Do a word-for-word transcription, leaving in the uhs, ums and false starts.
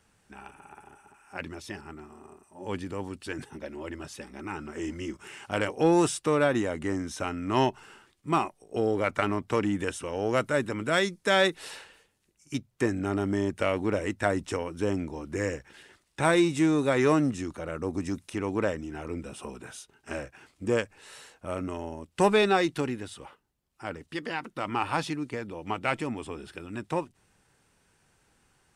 ありません、あの王子動物園なんかにおりませんがな、あのエミュー、あれオーストラリア原産のまあ大型の鳥ですわ。大型いってもだいたい いってんななメーターぐらい体長前後で、体重がよんじゅうからろくじゅっキロぐらいになるんだそうです。えー、であの飛べない鳥ですわ。あれピュピュッとまあ走るけど、まあダチョウもそうですけどね、と